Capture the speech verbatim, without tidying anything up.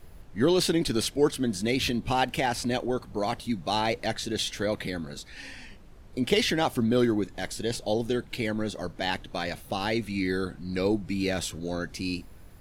You're listening to the Sportsman's Nation Podcast Network, brought to you by Exodus Trail Cameras. In case you're not familiar with Exodus, all of their cameras are backed by a five-year, no B S warranty.